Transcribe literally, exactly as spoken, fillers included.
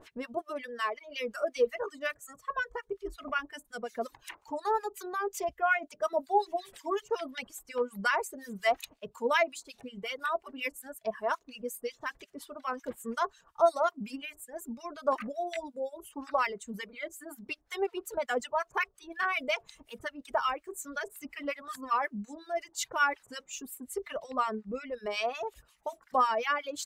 ve bu bölümlerden ileride ödevler alacaksınız. Hemen taktik soru bankasına bakalım. Konu anlatımdan tekrar ettik ama bol bol soru çözmek istiyoruz derseniz de e, kolay bir şekilde ne yapabilirsiniz? E, hayat bilgisileri taktikli soru bankasında alabilirsiniz. Burada da bol bol sorularla çözebilirsiniz. Bitti mi bitmedi? Acaba taktiği nerede? E, tabii ki de arkasında stickerlarımız var. Bunları çıkartıp şu sticker olan bölüme hoppa yerleştirip